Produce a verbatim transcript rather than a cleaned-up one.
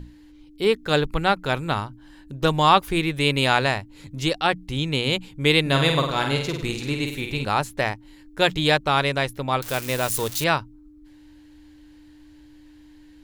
एह् कल्पना करना दमाग फेरी देने आह्‌ला ऐ जे हट्टी ने मेरे नमें मकानै च बिजली दी फिटिंग आस्तै घटिया तारें दा इस्तेमाल करने दा सोचेआ।